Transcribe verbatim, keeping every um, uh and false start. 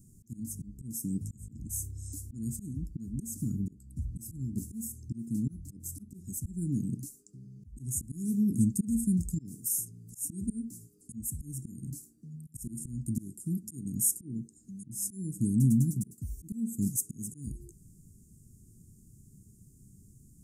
and some personal preference. But I think that this MacBook is one of the best looking laptops Apple has ever made. It is available in two different colors, silver and space gray. So if you want to be a cool kid in school and show off your new MacBook, go for the space gray.